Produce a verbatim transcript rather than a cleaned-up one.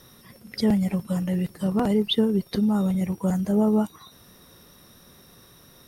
by'Abanyarwanda bikaba aribyo bituma Abanyarwanda baba